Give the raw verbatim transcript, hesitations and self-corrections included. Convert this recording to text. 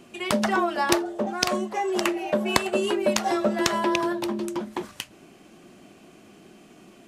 الجولة معهم كميلة في